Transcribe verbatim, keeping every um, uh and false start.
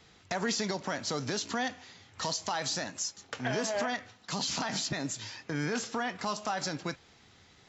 Every single print. So this print costs five cents. Uh-huh. This print costs five cents. This print costs five cents. With